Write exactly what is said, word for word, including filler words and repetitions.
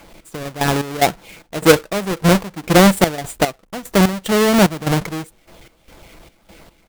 szolgálója. Ezért azoknak, akik rászavaztak, azt tanácsolja, ne vegyenek részt